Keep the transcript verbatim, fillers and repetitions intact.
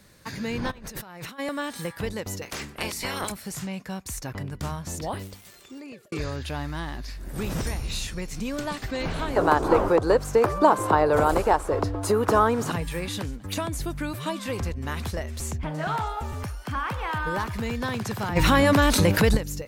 Acme nine to five Higher Matte Liquid Lipstick. Is your office makeup stuck in the past? What? Leave the old dry matte. Refresh with new Lakme Higher Matte Liquid Lipstick plus hyaluronic acid. Two times hydration. Transfer-proof hydrated matte lips. Hello! Hiya! Lakme nine to five Higher Matte Liquid Lipstick.